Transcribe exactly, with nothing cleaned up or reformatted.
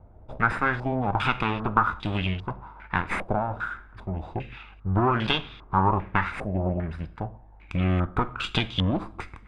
Наслаждение – это из добавки языка, а страх, смысл, боль, наоборот, наслаждение языка. Так что есть.